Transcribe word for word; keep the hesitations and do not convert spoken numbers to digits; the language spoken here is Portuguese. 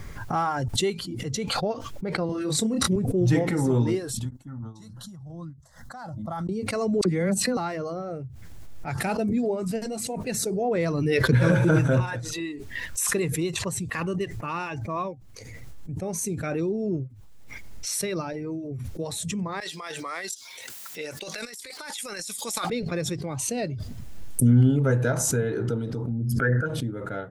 a Jake, é Jake Rowling, como é que é? Eu sou muito ruim com o nome inglês. Jake Rowling. Cara, pra mim aquela mulher, sei lá, ela a cada mil anos vai nascer uma pessoa igual ela, né? Com aquela habilidade de escrever, tipo assim, cada detalhe e tal. Então, assim, cara, eu sei lá, eu gosto demais, demais, demais. É, tô até na expectativa, né? Você ficou sabendo que parece que vai ter uma série? Sim, vai ter a série. Eu também tô com muita expectativa, cara.